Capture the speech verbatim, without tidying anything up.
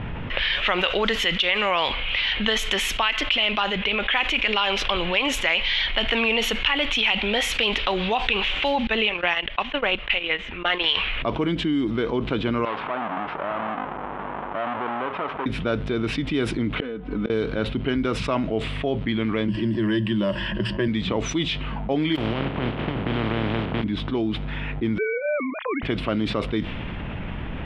from the Auditor General. This despite a claim by the Democratic Alliance on Wednesday that the municipality had misspent a whopping four billion rand of the ratepayers' money. According to the Auditor General's findings, um, um, the letter states that uh, the city has incurred the uh, stupendous sum of four billion rand in irregular expenditure, of which only one point two billion rand has been disclosed in the financial statement.